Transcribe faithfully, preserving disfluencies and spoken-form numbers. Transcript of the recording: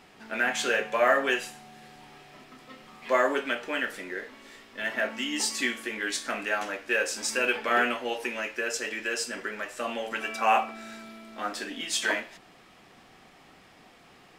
I'm actually, I bar with, bar with my pointer finger, and I have these two fingers come down like this. Instead of barring the whole thing like this, I do this and then bring my thumb over the top onto the E string.